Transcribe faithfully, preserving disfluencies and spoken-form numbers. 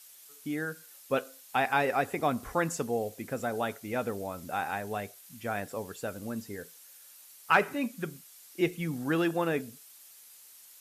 here, but I, I, I think on principle, because I like the other one, I, I like Giants over seven wins here. I think the if you really want to